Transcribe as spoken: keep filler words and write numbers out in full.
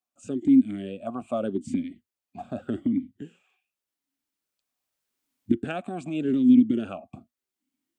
something I ever thought I would say. The Packers needed a little bit of help.